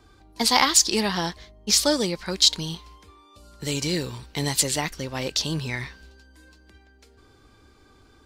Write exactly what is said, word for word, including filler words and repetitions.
As I asked Iroha, he slowly approached me. They do, and that's exactly why it came here.